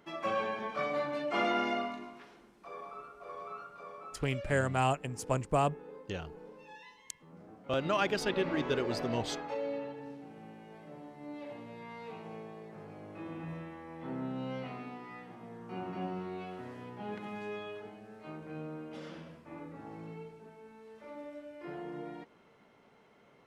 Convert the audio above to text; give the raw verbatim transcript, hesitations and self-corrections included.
Between Paramount and SpongeBob. Yeah. Uh, no, I guess I did read that it was the most...